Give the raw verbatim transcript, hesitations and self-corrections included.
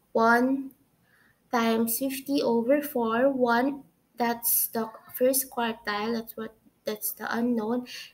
one times fifty over four. one, that's the first quartile, that's what that's the unknown.